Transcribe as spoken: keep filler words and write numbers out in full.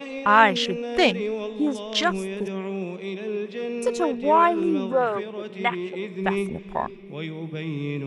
I should think he's just the such a wily rogue with natural fascination.